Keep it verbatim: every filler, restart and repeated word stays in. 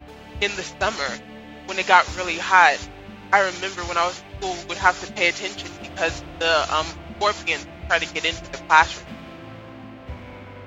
in the summer when it got really hot. I remember when I was in school, we would have to pay attention because the um, scorpions tried to get into the classroom.